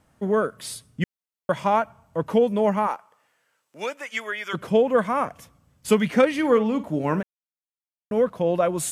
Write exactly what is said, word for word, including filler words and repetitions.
works. You are hot or cold nor hot. Would that you were either cold or hot. So because you are lukewarm nor cold, I will